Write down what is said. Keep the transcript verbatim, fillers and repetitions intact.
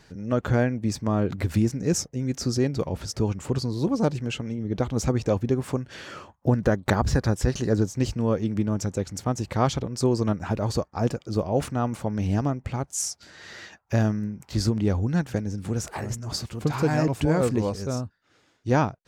Neukölln, wie es mal gewesen ist, irgendwie zu sehen, so auf historischen Fotos und so. Sowas hatte ich mir schon irgendwie gedacht und das habe ich da auch wiedergefunden. Und da gab es ja tatsächlich, also jetzt nicht nur irgendwie neunzehnhundertsechsundzwanzig Karstadt und so, sondern halt auch so alte, so Aufnahmen vom Hermannplatz, ähm, die so um die Jahrhundertwende sind, wo das alles noch so total dörflich ist. Ja. Ja,